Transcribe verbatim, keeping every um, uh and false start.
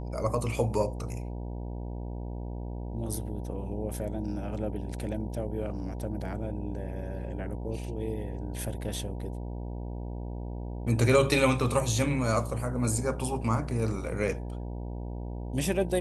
علاقات الحب اكتر يعني. مظبوط. اه هو فعلا اغلب الكلام بتاعه بيبقى معتمد على ال- العلاقات والفركشة وكده. انت كده قلت لي لو انت بتروح الجيم اكتر حاجه مزيكا بتظبط معاك هي الراب. مش الراب